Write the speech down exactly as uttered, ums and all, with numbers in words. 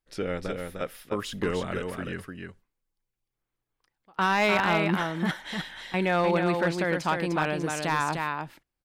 uh, that, uh, that first go, first at, go it at it for you? I um, I, um, I know I when know we first started, we first started talking about it as a staff, staff